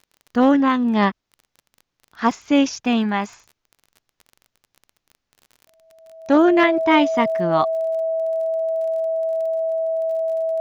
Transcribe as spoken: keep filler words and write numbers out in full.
盗難が発生しています。盗難対策を